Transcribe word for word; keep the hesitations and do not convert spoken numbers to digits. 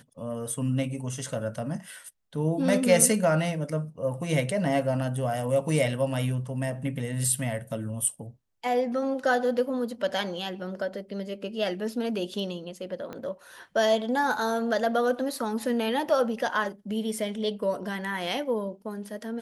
अ, सुनने की कोशिश कर रहा था मैं। तो मैं हम्म हम्म। कैसे गाने, मतलब अ, कोई है क्या नया गाना जो आया हो या कोई एल्बम आई हो तो मैं अपनी प्लेलिस्ट में ऐड कर लूँ उसको। एल्बम का तो देखो मुझे पता नहीं है, एल्बम का तो कि मुझे, क्योंकि एल्बम्स मैंने देखी ही नहीं है सही बताऊं तो। पर ना अ, मतलब अगर तुम्हें सॉन्ग सुनना है ना, तो अभी का, अभी रिसेंटली एक गो- गाना आया है, वो कौन सा था,